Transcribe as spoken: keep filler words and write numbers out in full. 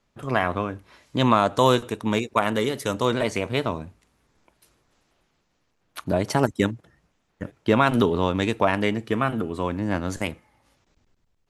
thuốc lào thôi. Nhưng mà tôi cái mấy cái quán đấy ở trường tôi nó lại dẹp hết rồi. Đấy chắc là kiếm kiếm ăn đủ rồi, mấy cái quán đấy nó kiếm ăn đủ rồi nên là nó dẹp.